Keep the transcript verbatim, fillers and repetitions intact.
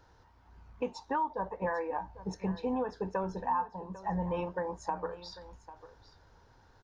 Its built-up area is continuous with those of Athens and the neighbouring suburbs.